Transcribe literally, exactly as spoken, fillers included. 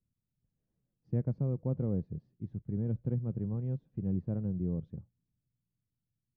Se ha casado cuatro veces, y sus primeros tres matrimonios finalizaron en divorcio.